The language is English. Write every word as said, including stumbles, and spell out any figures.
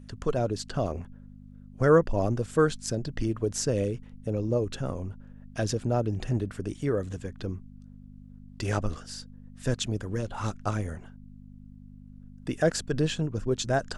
to put out his tongue, whereupon the first centipede would say, in a low tone, as if not intended for the ear of the victim, "Diabolus, fetch me the red-hot iron." The expedition with which that